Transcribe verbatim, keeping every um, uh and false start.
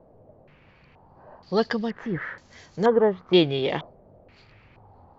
Локомотив. Награждение.